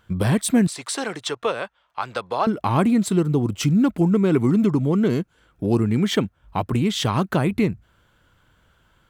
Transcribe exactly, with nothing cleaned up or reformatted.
Batsman sixer அடிச்சப்ப அந்த பால் ஆடியன்ஸ்ல இருந்த ஒரு சின்ன பொண்ணு மேல விழுந்துடுமோன்னு ஒரு நிமிஷம் அப்படியே ஷாக் ஆயிட்டேன்.